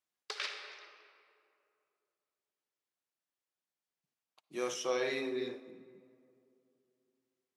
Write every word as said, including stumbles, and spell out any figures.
Yo soy